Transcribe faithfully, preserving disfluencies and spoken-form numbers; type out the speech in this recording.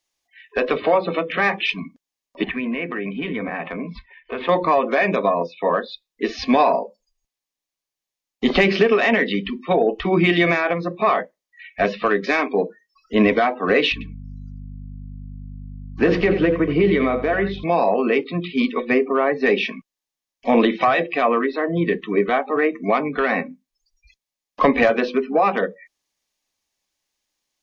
that the force of attraction between neighboring helium atoms, the so-called van der Waals force, is small. It takes little energy to pull two helium atoms apart, as for example in evaporation. This gives liquid helium a very small latent heat of vaporization. Only five calories are needed to evaporate one gram. Compare this with water.